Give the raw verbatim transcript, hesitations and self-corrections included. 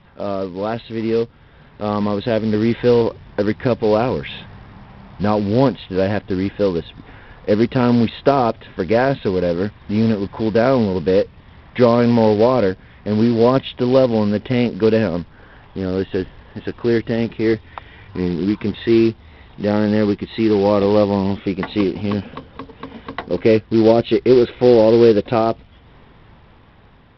Uh, the last video, um, I was having to refill every couple hours. Not once did I have to refill this. Every time we stopped for gas or whatever, the unit would cool down a little bit, drawing more water, and we watched the level in the tank go down. You know, it's a, it's a clear tank here, and we can see down in there, we could see the water level. I don't know if you can see it here. Okay, we watch it. It was full all the way to the top.